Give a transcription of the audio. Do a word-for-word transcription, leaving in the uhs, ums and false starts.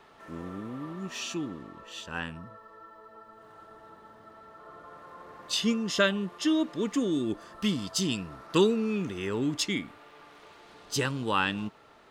无数山。青山遮不住，毕竟东流去。江晚